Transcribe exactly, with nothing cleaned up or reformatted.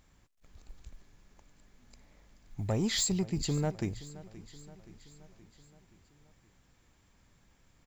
боишься ли ты темноты